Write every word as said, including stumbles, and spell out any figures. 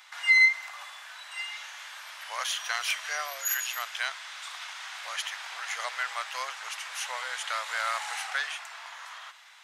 Bon, c'était un super jeudi vingt et un. Bon, c'était cool, j'ai ramené le matos, bon, c'était une soirée, c'était un peu space.